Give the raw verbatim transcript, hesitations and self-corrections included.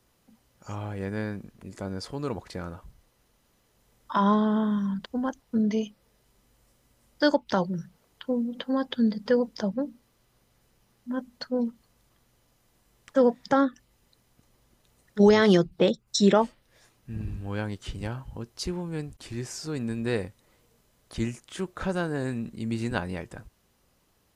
아, 얘는 일단은 손으로 먹지 않아. 아, 토마토인데 뜨겁다고. 토, 토마토인데 뜨겁다고? 토마토 뜨겁다? 어, 모양이 어때? 길어? 음, 모양이 기냐? 어찌 보면 길 수도 있는데 길쭉하다는 이미지는 아니야, 일단.